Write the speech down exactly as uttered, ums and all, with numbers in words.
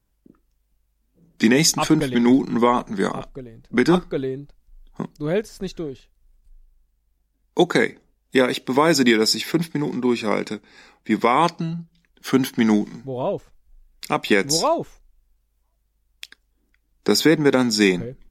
Die nächsten Abgelehnt. fünf Minuten warten wir. Abgelehnt. Bitte? Abgelehnt. Du hältst es nicht durch. Okay. Ja, ich beweise dir, dass ich fünf Minuten durchhalte. Wir warten fünf Minuten. Worauf? Ab jetzt. Worauf? Das werden wir dann sehen. Okay.